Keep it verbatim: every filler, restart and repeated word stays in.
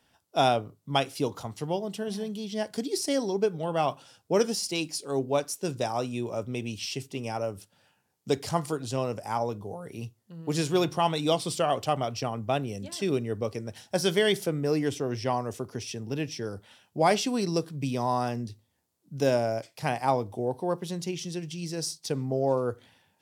uh, might feel comfortable in terms of engaging that. Could you say a little bit more about what are the stakes or what's the value of maybe shifting out of the comfort zone of allegory, mm-hmm. which is really prominent. You also start out talking about John Bunyan yeah. too in your book. And that's a very familiar sort of genre for Christian literature. Why should we look beyond the kind of allegorical representations of Jesus to more